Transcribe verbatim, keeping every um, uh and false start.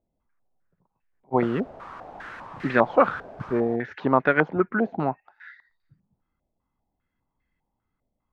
Oui, bien sûr, c'est ce qui m'intéresse le plus, moi.